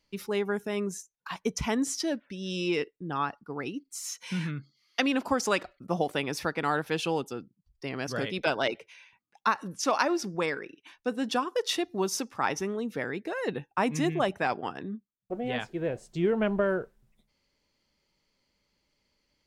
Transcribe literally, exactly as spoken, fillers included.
flavor things, it tends to be not great. Mm-hmm. I mean, of course, like the whole thing is freaking artificial. It's a damn ass right. cookie, but like, I, so I was wary, but the Java chip was surprisingly very good. I did mm-hmm. like that one. Let me yeah. ask you this. Do you remember